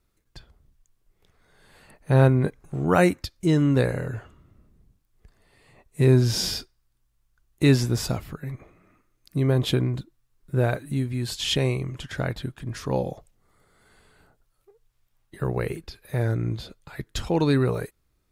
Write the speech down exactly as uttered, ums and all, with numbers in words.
And right in there is, is the suffering. You mentioned that you've used shame to try to control your weight, and I totally relate.